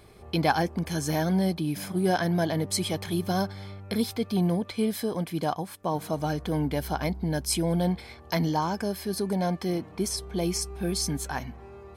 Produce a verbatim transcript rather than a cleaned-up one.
In der alten Kaserne, die früher einmal eine Psychiatrie war, richtet die Nothilfe- und Wiederaufbauverwaltung der Vereinten Nationen ein Lager für sogenannte Displaced Persons ein.